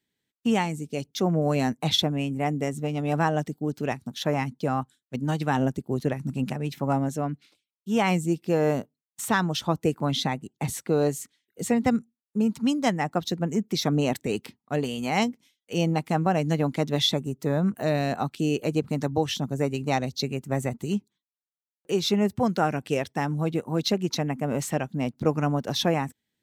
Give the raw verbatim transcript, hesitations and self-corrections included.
Hiányzik egy csomó olyan esemény, rendezvény, ami a vállalati kultúráknak sajátja, vagy nagyvállalati kultúráknak, inkább így fogalmazom. Hiányzik uh, számos hatékonysági eszköz. Szerintem, mint mindennel kapcsolatban, itt is a mérték a lényeg. Én nekem van egy nagyon kedves segítőm, uh, aki egyébként a Bosch-nak az egyik gyáregységét vezeti, és én őt pont arra kértem, hogy, hogy segítsen nekem összerakni egy programot a saját